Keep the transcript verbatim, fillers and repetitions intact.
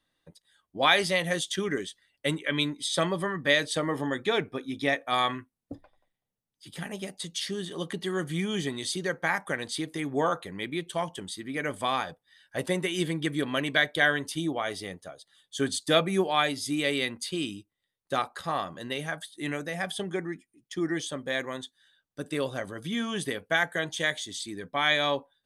Wise Ant has tutors. And, I mean, some of them are bad, some of them are good, but you get, um, you kind of get to choose, look at the reviews, and you see their background and see if they work, and maybe you talk to them, see if you get a vibe. I think they even give you a money-back guarantee, Wise Ant does. So it's W I Z A N T dot com, and they have, you know, they have some good tutors, some bad ones, but they all have reviews, they have background checks, you see their bio.